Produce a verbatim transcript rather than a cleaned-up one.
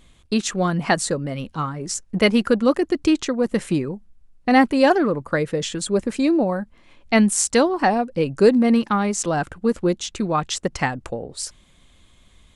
Each one had so many eyes that he could look at the teacher with a few, and at the other little crayfishes with a few more, and still have a good many eyes left with which to watch the tadpoles.